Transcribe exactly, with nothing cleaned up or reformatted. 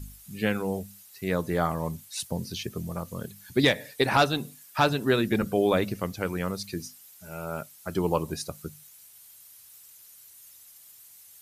general T L D R on sponsorship and what I've learned. But yeah, it hasn't hasn't really been a ball ache, if I'm totally honest, because uh, I do a lot of this stuff with